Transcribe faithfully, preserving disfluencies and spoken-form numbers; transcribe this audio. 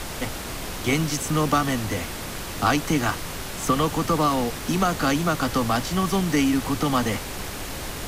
現実の場面で相手がその言葉を今か今かと待ち望んでいることまで